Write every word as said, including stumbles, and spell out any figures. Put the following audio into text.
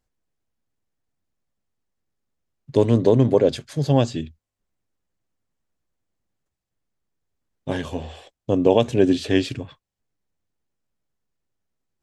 너는 너는 머리 아직 풍성하지? 아이고, 난 너 같은 애들이 제일 싫어.